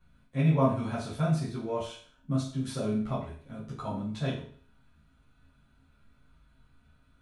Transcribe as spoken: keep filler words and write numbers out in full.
Anyone who has a fancy to wash must do so in public at the common table.